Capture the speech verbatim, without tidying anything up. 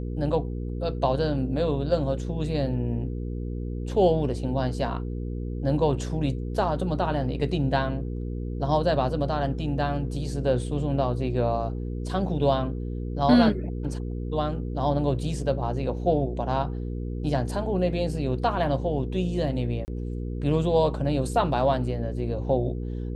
能够呃保证没有任何出现错误的情况下，能够处理大这么大量的一个订单，然后再把这么大量订单及时的输送到这个仓库端，然后让仓库端、嗯、然后能够及时的把这个货物把它，你想仓库那边是有大量的货物堆积在那边，比如说可能有上百万件的这个货物，